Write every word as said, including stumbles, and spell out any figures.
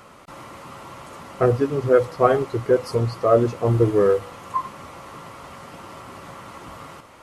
I didn't have time to get some stylish underwear.